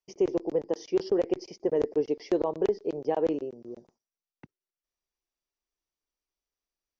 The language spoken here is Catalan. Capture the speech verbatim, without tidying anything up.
Existeix documentació sobre aquest sistema de projecció d'ombres en Java i l'Índia.